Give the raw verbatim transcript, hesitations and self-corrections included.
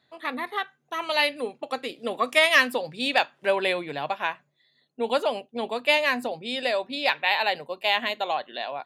ต้องทัน ถ้า ถ้าทำอะไรหนู ปกติหนูก็แก้งานส่งพี่แบบเร็ว ๆ อยู่แล้วเปล่าคะ? หนูก็ส่ง หนูก็แก้งานส่งพี่เร็ว พี่อยากได้อะไรหนูก็แก้ให้ตลอดอยู่แล้วอะ